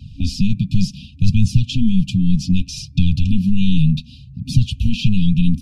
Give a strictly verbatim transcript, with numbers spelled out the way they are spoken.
you see, because there's been such a move towards next day delivery and such pushing on getting